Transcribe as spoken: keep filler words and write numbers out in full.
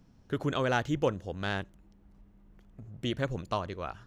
คือคุณเอาเวลาที่บ่นผมมาบีบให้ผมต่อดีกว่า